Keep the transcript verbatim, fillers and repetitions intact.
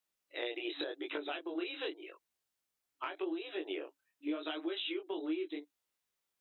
And he said, because I believe in you. I believe in you. He goes, I wish you believed in